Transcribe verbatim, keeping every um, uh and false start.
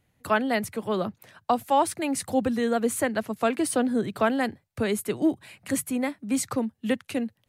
grønlandske rødder. Og forskningsgruppeleder ved Center for Folkesundhed i Grønland på S D U, Christina Viskum Løtken